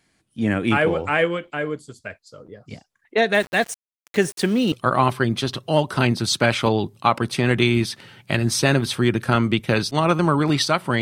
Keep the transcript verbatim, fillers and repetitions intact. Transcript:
you know, equal. I would, I would, I would suspect so. Yes. Yeah. Yeah. That that's because to me are offering just all kinds of special opportunities and incentives for you to come because a lot of them are really suffering.